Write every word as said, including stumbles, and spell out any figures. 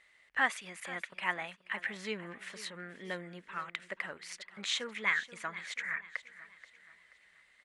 Percy has sailed for Calais, I presume for some lonely part of the coast, and Chauvelin is on his track.